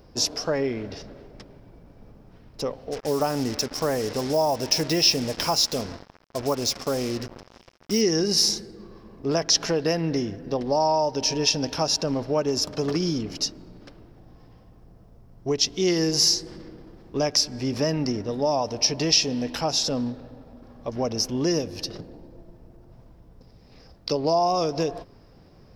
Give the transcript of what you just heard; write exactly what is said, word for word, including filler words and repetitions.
is prayed, to orandi, to pray, the law, the tradition, the custom of what is prayed, is lex credendi, the law, the tradition, the custom of what is believed, which is lex vivendi, the law, the tradition, the custom of what is lived. The law, the